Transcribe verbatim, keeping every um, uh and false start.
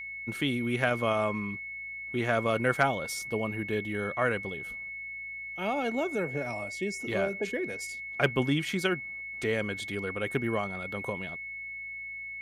Fee, we have um, we have uh, Nerf Alice, the one who did your art, I believe. Oh, I love Nerf Alice. She's the, yeah. uh, the greatest. I believe she's our damage dealer, but I could be wrong on that. Don't quote me on it.